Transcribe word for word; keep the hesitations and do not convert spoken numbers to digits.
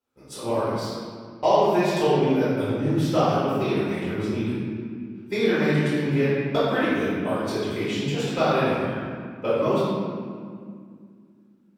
That's Horace. All of this told me that a new style of theater major was needed. Theater majors can get a pretty good arts education just about anywhere, but most